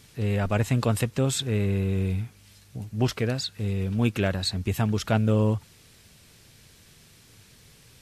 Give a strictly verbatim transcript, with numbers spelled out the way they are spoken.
eh, aparecen conceptos, eh, búsquedas eh, muy claras. Empiezan buscando